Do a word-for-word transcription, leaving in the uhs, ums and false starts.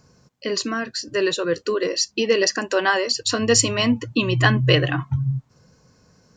Els marcs de les obertures i de les cantonades són de ciment imitant pedra.